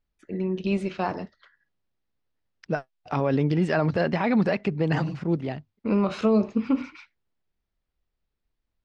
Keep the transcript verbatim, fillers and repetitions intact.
الانجليزي فعلا. لا، هو الانجليزي، انا مت... دي حاجه متاكد منها المفروض يعني. المفروض.